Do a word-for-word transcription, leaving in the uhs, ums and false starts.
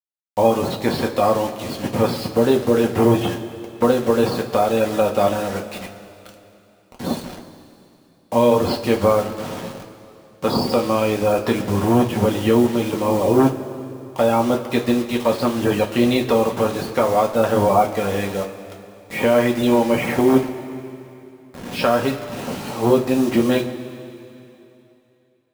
और उसके सितारों की, बस बड़े बड़े बुरुज, बड़े बड़े सितारे अल्लाह ताला ने रखे। और उसके बाद अस्समाए ज़ातिल बुरूज वल यौमिल मौऊद, क़यामत के दिन की कसम जो यकीनी तौर पर जिसका वादा है वो आके रहेगा। शाहिदी व मशहूद, शाहिद वो दिन जुमे